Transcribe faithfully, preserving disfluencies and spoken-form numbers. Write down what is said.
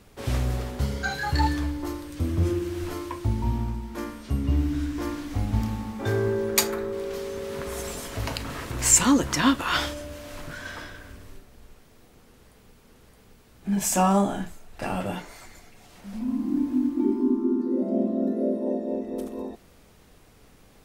Saladaba. Masala Daba.